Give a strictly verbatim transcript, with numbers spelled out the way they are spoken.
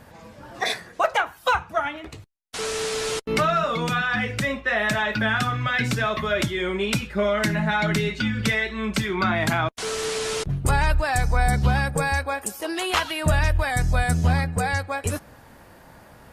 What the fuck, Brian? Oh, I think that I found myself a unicorn. How did you get into my house? Work, work, work, work, work, work. You send me every work, work, work, work, work, work.